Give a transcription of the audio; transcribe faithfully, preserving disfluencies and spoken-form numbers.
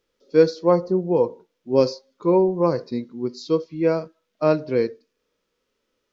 First writing work was co-writing with Sophia Aldred.